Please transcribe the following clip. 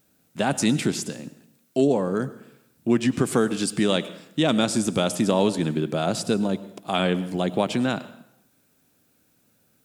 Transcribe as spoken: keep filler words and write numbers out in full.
That's interesting. Or would you prefer to just be like, yeah, Messi's the best. He's always going to be the best. And like, I like watching that.